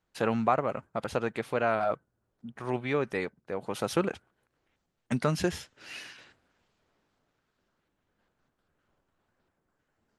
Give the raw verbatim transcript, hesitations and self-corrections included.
ser un bárbaro, a pesar de que fuera rubio y de, de ojos azules. Entonces,